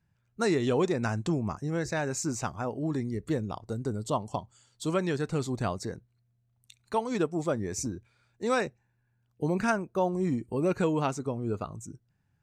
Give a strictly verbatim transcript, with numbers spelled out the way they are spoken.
那也有一点难度嘛，因为现在的市场还有屋龄也变老等等的状况，除非你有些特殊条件。公寓的部分也是，因为我们看公寓，我的客户他是公寓的房子，